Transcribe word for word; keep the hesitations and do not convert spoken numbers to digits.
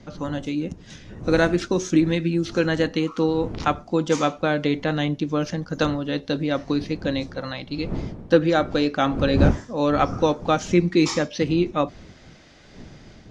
होना चाहिए। अगर आप इसको फ्री में भी यूज़ करना चाहते हैं तो आपको जब आपका डेटा नब्बे परसेंट ख़त्म हो जाए तभी आपको इसे कनेक्ट करना है, ठीक है, तभी आपका ये काम करेगा और आपको आपका सिम के हिसाब से ही आप